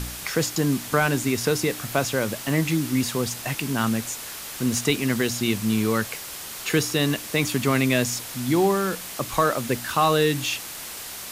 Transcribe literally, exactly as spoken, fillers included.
Tristan Brown is the Associate Professor of Energy Resource Economics from the State University of New York. Tristan, thanks for joining us. You're a part of the College